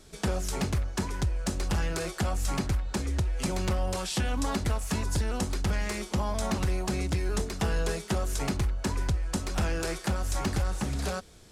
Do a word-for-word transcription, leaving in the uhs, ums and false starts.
Coffee, I like coffee. You know I share my coffee too, babe, only with you. I like coffee, I like coffee, coffee, coffee.